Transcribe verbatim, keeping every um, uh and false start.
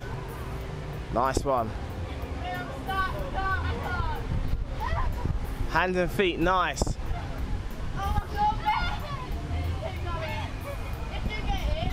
Nice one. Hands and feet, nice.